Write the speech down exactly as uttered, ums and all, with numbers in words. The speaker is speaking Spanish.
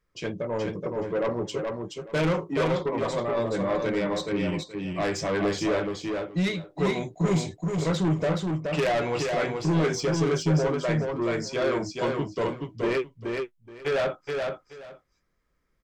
ochenta, noventa, pues era mucho, era mucho, pero íbamos por una zona donde no teníamos que ir a esa velocidad, y con un cruce, resulta, resulta que a nuestra imprudencia se le sumó la imprudencia de un conductor de edad, edad, edad,